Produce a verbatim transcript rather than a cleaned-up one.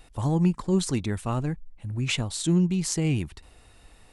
Follow me closely, dear father, and we shall soon be saved."